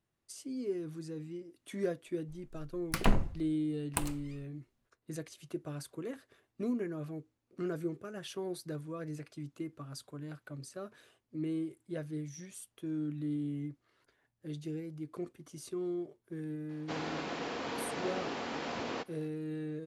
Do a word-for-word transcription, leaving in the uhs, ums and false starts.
Si euh, vous avez, tu as, tu as dit, pardon, les, les, les activités parascolaires, nous, nous n'avons, nous n'avions pas la chance d'avoir des activités parascolaires comme ça, mais il y avait juste euh, les, je dirais, des compétitions, euh, soit euh,